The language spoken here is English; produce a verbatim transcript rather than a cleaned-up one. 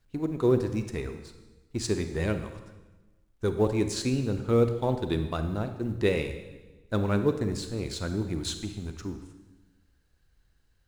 He wouldn't go into details. He said he dare not. That what he had seen and heard haunted him by night and day, and when I looked in his face, I knew he was speaking the truth.